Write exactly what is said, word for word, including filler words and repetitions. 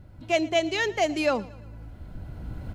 Que entendió, entendió.